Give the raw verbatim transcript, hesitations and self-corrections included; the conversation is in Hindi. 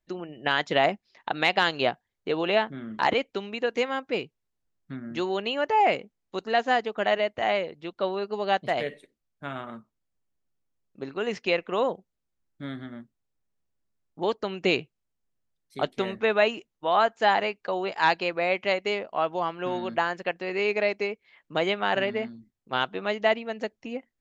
तू नाच रहा है, अब मैं कहाँ गया, ये बोलेगा हम्म अरे तुम भी तो थे वहां पे, हम्म जो वो नहीं होता है पुतला सा जो खड़ा रहता है जो कौवे को भगाता है, स्टेच हाँ। बिल्कुल स्केयर क्रो, हम्म हम्म वो तुम थे। और ठीक है। तुम पे भाई बहुत सारे कौवे आके बैठ रहे थे और वो हम लोगों को हम्म डांस करते हुए देख रहे थे, मजे मार रहे थे, हम्म वहां पे मजेदारी बन सकती है।